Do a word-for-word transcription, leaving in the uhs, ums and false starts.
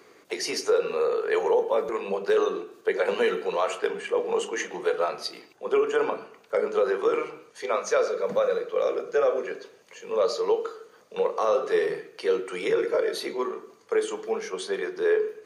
Există în Europa un model pe care noi îl cunoaștem și l-au cunoscut și guvernanții. Modelul german, care într-adevăr finanțează campania electorală de la buget și nu lasă loc unor alte cheltuieli care, sigur, presupun și o serie de